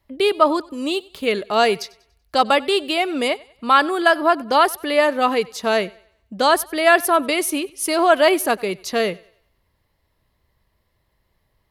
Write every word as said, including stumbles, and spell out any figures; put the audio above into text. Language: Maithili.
कबड्डी बहुत नीक खेल अछि। कबड्डी गेममे मानू लगभग दस प्लेयर रहैत छै, दस प्लेयरसँ बेसी सेहो रहि सकैत छै।